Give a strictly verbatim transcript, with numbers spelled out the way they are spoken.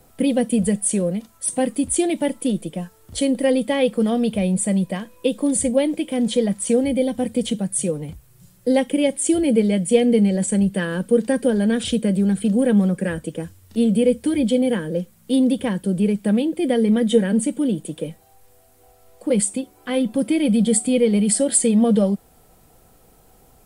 privatizzazione, spartizione partitica, centralità economica in sanità e conseguente cancellazione della partecipazione. La creazione delle aziende nella sanità ha portato alla nascita di una figura monocratica, il direttore generale, indicato direttamente dalle maggioranze politiche. Questi ha il potere di gestire le risorse in modo autonomo